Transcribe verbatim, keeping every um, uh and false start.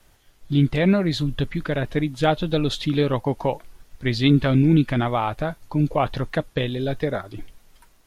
L'interno risulta più caratterizzato dallo stile rococò, presenta un'unica navata con quattro cappelle laterali.